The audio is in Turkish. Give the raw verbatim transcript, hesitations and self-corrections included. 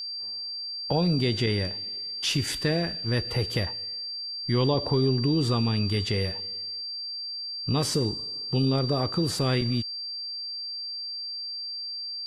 On geceye, çifte ve teke, yola koyulduğu zaman geceye. Nasıl bunlarda akıl sahibi